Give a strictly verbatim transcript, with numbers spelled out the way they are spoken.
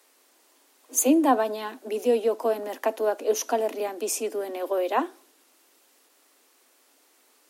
Zein da, baina, bideo-jokoen merkatuak Euskal Herrian bizi duen egoera?